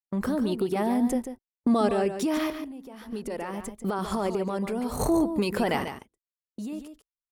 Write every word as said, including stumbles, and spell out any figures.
آنها میگویند ما را گرم نگه می‌دارد و حالمان را خوب می‌کند. یک